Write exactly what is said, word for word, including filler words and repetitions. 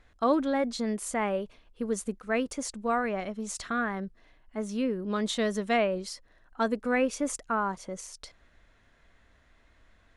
Old legends say he was the greatest warrior of his time, as you, Monsieur Gervais, are the greatest artist.